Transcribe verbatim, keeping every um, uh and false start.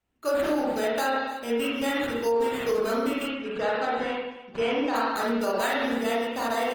कसं उगडटा हे विज्ञान शिकोवपी सोनम दिदीक विचारपाचें जेन्ना आनी दोगांय भुरग्यांनी थारायलें